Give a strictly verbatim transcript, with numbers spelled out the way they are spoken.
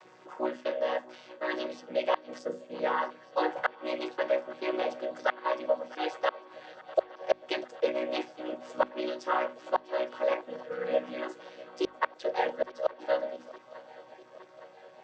Vorstelle, meine ich negativ Sophia und mir nicht vergessen für mich, du Klarheit über mich feststellt. Es gibt in den nächsten zwei Minuten zwei Projekten Reviews, die aktuell virtuell veröffentlicht